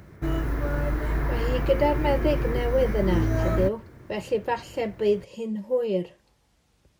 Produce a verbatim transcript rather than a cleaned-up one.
Mae gyda'r meddyg newydd yna heddiw, felly falle bydd hi'n hwyr.